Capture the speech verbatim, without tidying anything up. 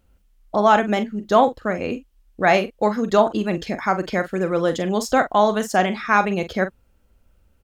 a lot of men who don't pray, right, or who don't even care, have a care for the religion, will start all of a sudden having a care